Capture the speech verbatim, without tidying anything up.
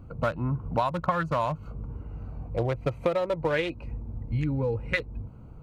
button while the car's off, and with the foot on the brake, you will hit